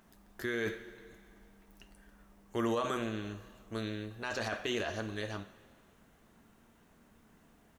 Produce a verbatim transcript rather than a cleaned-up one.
คือกูรู้ว่ามึงมึงน่าจะแฮปปี้แหละถ้ามึงได้ทำ